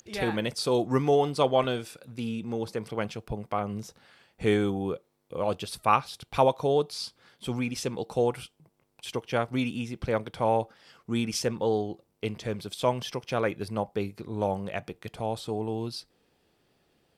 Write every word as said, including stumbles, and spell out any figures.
two yeah. minutes. So Ramones are one of the most influential punk bands who are just fast power chords. So really simple chord structure, really easy to play on guitar, really simple in terms of song structure. Like there's not big, long, epic guitar solos.